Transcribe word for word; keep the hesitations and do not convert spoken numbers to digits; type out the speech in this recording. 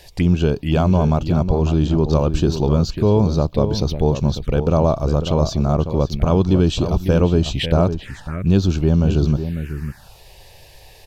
tým, že Jano a Martina položili život za lepšie Slovensko, za to, aby sa spoločnosť prebrala a začala si nárokovať spravodlivejší a férovejší štát, dnes už vieme, že sme